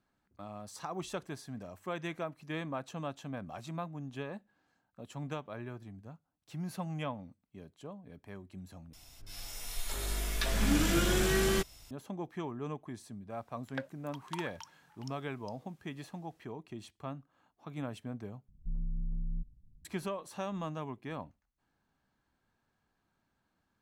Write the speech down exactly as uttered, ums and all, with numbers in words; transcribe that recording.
아, 사 부 시작됐습니다. 프라이데이 깜키대의 맞춰 맞춰맨 마지막 문제 정답 알려드립니다. 김성령이었죠. 예, 배우 김성령. 선곡표 올려놓고 있습니다. 방송이 끝난 후에 음악 앨범 홈페이지 선곡표 게시판 확인하시면 돼요. 계속해서 사연 만나볼게요.